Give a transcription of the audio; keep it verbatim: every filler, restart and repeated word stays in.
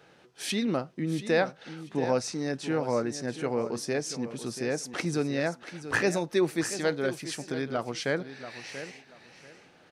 Film unitaire pour euh, signature, pour, euh, les signatures euh, O C S, Ciné Plus O C S, Prisonnière, présenté au Festival de la Fiction Télé de La Rochelle.